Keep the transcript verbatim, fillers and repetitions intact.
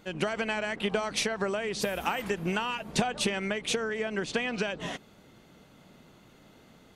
Driving that AccuDoc Chevrolet said, I did not touch him. Make sure he understands that.